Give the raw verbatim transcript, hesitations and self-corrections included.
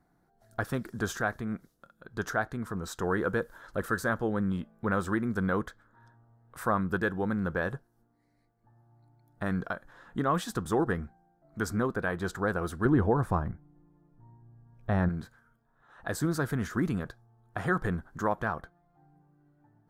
I think, distracting detracting from the story a bit. Like, for example, when you, when I was reading the note from the dead woman in the bed, and, I, you know, I was just absorbing this note that I just read that was really horrifying. And as soon as I finished reading it, a hairpin dropped out.